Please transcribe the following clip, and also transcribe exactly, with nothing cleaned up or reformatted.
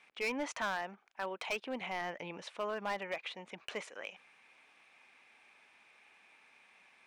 During this time, I will take you in hand and you must follow my directions implicitly.